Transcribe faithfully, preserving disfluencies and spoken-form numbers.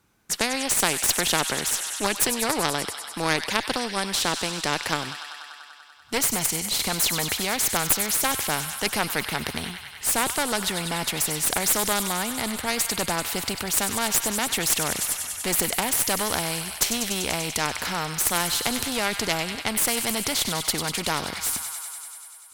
Various sites for shoppers. What's in your wallet? More at capital one shopping dot com. This message comes from N P R sponsor Saatva, the comfort company. Saatva luxury mattresses are sold online and priced at about fifty percent less than mattress stores. Visit S A A T V A dot com slash N P R today and save an additional two hundred dollars.